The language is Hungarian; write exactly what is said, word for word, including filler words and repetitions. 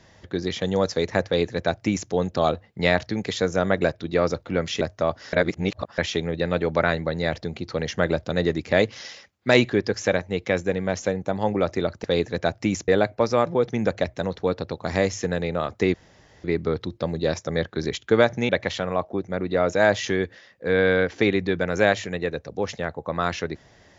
közésen nyolcvanhét-hetvenhétre, tehát tíz ponttal nyertünk, és ezzel meg lett ugye az a különbség lett a Revit vereségnél, ugye nagyobb arányban nyertünk itthon, és meg lett a negyedik hely. Melyik őtök szeretnék kezdeni, mert szerintem hangulatilag hetvenhétre, tehát tíz tényleg volt, mind a ketten ott voltatok a helyszínen, én a tévéből tudtam ugye ezt a mérkőzést követni. Érdekesen alakult, mert ugye az első ö, fél időben az első negyedet a bosnyákok, a második